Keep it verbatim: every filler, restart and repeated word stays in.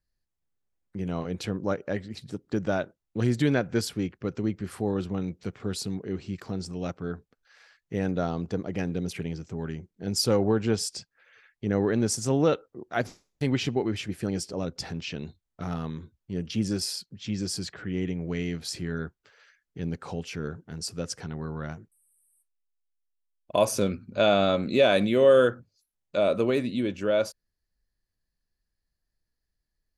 you know, in term like he did that. Well, he's doing that this week, but the week before was when the person he cleansed the leper, and um, dem- again demonstrating his authority. And so we're just, you know, we're in this. It's a lit. I think we should what we should be feeling is a lot of tension. Um, you know, Jesus, Jesus is creating waves here in the culture, and so that's kind of where we're at. Awesome. Um, yeah, and your uh, the way that you address